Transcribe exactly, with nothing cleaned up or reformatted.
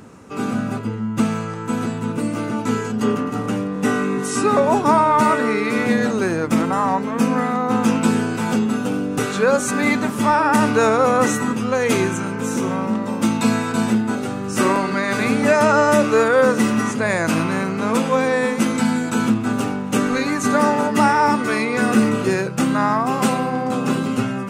It's so hard here living on the run. Just need to find us the blazing sun. So many others standing in the way. Please don't remind me of getting on.